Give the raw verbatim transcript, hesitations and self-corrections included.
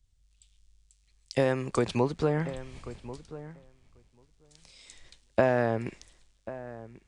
Um, going to multiplayer. Um, going to multiplayer. Um, um.